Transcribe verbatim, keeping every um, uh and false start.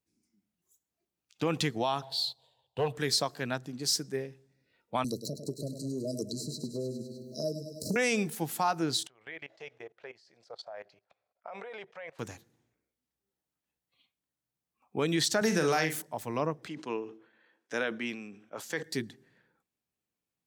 Don't take walks. Don't play soccer, nothing. Just sit there. Want the cup to come to you, want the dishes to go. I'm praying for fathers to really take their place in society. I'm really praying for that. When you study the life of a lot of people that have been affected